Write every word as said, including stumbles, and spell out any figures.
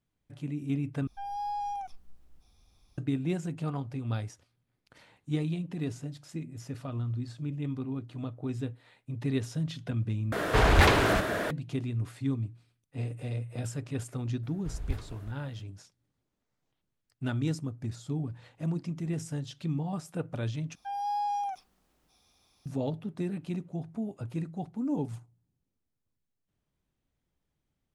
que ele, ele também... beleza que eu não tenho mais. E aí é interessante que você, você falando isso me lembrou aqui uma coisa interessante também. Sabe que ali no filme, é, é, essa questão de duas personagens na mesma pessoa é muito interessante, que mostra pra gente volto a ter aquele corpo, aquele corpo novo.